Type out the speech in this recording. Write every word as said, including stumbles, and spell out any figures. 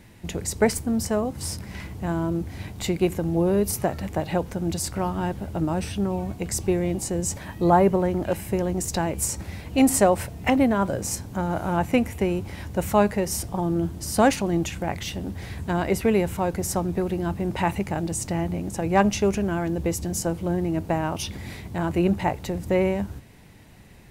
to express themselves, um, to give them words that, that help them describe emotional experiences, labelling of feeling states in self and in others. Uh, I think the, the focus on social interaction uh, is really a focus on building up empathic understanding. So young children are in the business of learning about uh, the impact of their